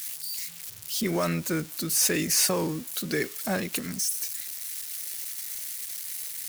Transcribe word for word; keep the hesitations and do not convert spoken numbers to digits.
He wanted to say so to the alchemist.